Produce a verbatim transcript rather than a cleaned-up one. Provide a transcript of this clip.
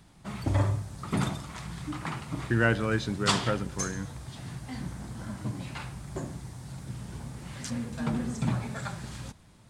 Congratulations, we have a present for you.